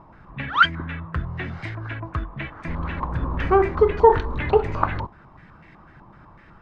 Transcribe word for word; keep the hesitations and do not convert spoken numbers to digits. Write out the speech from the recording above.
Ah, tut, tut.